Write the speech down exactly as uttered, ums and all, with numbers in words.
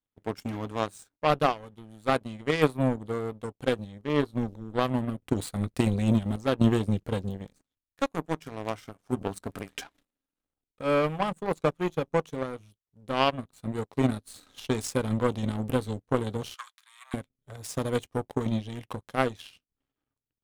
Počinju od vas, pa da, od zadnjeg veznog do, do prednjeg veznog, uglavnom tu sam na tim linijama, zadnji vezni i prednji vezni. Kako je počela vaša fudbalska priča? E, moja fudbalska priča je počela davno, kad sam bio klinac, šest sedam godina, u Brezovo polje došao trener, e, sada već pokojni Željko Kajiš.